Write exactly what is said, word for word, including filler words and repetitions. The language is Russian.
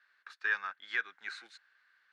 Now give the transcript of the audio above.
постоянно едут, несутся.